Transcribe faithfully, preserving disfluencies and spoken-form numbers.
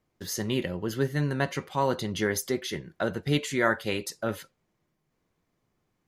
of Ceneda was within the metropolitan jurisdiction of the Patriarchate of